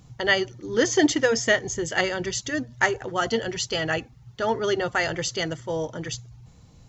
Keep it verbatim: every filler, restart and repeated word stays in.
and I listened to those sentences, I understood, I well, I didn't understand. I don't really know if I understand the full under,